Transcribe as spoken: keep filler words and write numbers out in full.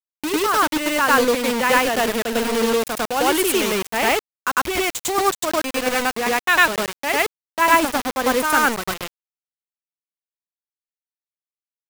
बीमा विक्रेता लोग जाय करबे पहिले लोग सब पॉलिसी लै छै आ फेर छोट छोट विवरण व्याख्या करै छै ताहि सँ परेशान